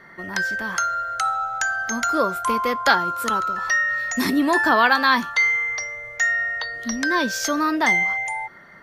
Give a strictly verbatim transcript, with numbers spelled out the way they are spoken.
同じだ。僕を捨ててったあいつらと何も変わらない。みんな一緒なんだよ。